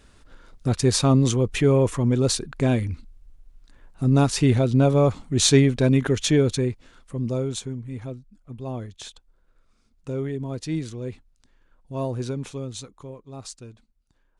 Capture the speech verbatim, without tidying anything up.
that his hands were pure from illicit gain, and that he had never received any gratuity from those whom he had obliged, though he might easily, while his influence at court lasted,